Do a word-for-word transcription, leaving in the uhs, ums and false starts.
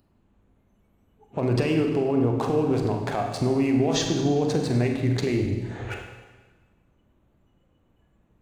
On the day you were born, your cord was not cut, nor were you washed with water to make you clean.